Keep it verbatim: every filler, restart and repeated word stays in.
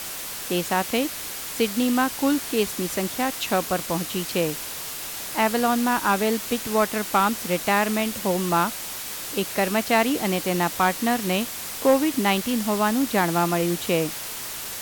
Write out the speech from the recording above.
તે સાથે સિડનીમાં કુલ કેસની સંખ્યા છ પર પહોંચી છે. એવલોનમાં આવેલ પિટવોટર પામ્સ રિટાયરમેન્ટ હોમમાં એક કર્મચારી અને તેના પાર્ટનરને કોવિડ નાઇન્ટીન હોવાનું જાણવા મળ્યું છે.